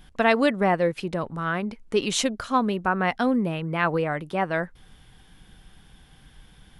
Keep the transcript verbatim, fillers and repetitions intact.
But I would rather, if you don't mind, that you should call me by my own name now we are together.